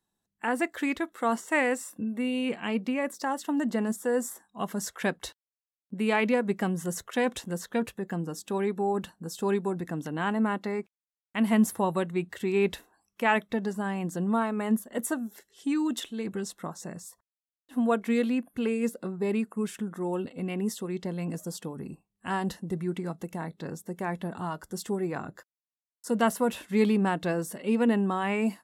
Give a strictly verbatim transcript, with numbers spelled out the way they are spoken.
As a creative process, the idea, it starts from the genesis of a script. The idea becomes the script, the script becomes a storyboard, the storyboard becomes an animatic, and henceforward we create character designs, environments. It's a huge laborious process. What really plays a very crucial role in any storytelling is the story and the beauty of the characters, the character arc, the story arc. So that's what really matters. Even in my